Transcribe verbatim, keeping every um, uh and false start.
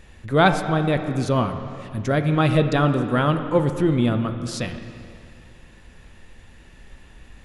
He grasped my neck with his arm, and dragging my head down to the ground, overthrew me on the sand.